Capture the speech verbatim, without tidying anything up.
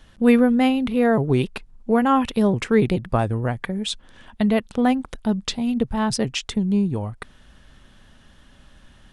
We remained here a week, were not ill-treated by the wreckers, and at length obtained a passage to New York.